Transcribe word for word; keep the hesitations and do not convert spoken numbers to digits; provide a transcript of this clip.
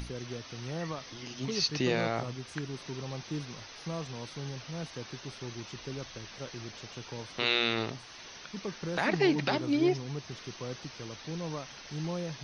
Sergeja Tanjeva, koji je pripadao tradiciji ruskog romantizma, snažno oslonjen na estetiku svog učitelja Petra Iliča Čajkovskog. Ipak presudno ulogu razvijene umetničke poetike Lapunova imao je